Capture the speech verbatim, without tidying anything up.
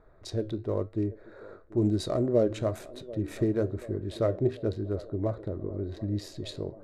Jetzt hätte dort die Bundesanwaltschaft die Feder geführt. Ich sage nicht, dass sie das gemacht hat, aber es liest sich so.